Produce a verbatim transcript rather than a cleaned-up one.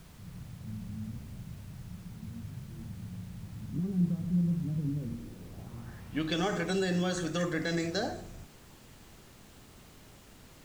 You cannot return the invoice without returning the